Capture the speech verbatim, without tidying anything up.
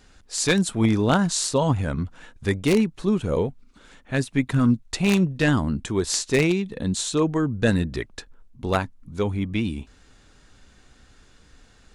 Since we last saw him, the gay Pluto has become tamed down to a staid and sober Benedict, black though he be.